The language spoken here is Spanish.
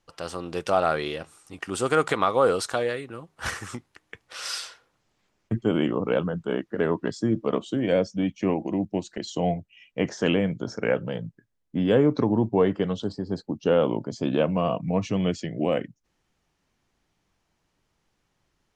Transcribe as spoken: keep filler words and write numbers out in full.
Estas son de toda la vida. Incluso creo que Mago de Oz cabe ahí, ¿no? Y te digo, realmente creo que sí, pero sí, has dicho grupos que son excelentes realmente. Y hay otro grupo ahí que no sé si has escuchado, que se llama Motionless in White.